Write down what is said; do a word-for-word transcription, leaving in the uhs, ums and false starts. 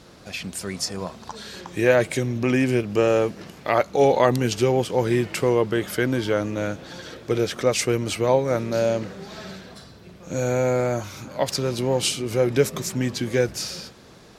three two up. Yeah, I couldn't believe it, but I, or I missed doubles or he throw a big finish, and uh, but that's clutch for him as well. And um, uh, after that, it was very difficult for me to get